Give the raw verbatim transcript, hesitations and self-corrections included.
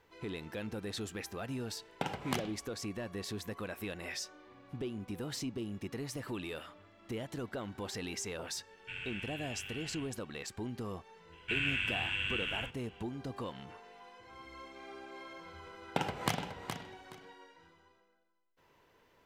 el encanto de sus vestuarios y la vistosidad de sus decoraciones. veintidós y veintitrés de julio, Teatro Campos Elíseos. Entradas doble u doble u doble u punto m k prodarte punto com.